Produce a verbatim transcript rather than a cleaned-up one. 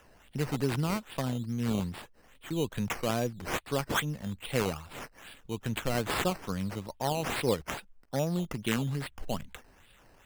And if he does not find means, he will contrive destruction and chaos, will contrive sufferings of all sorts, only to gain his point.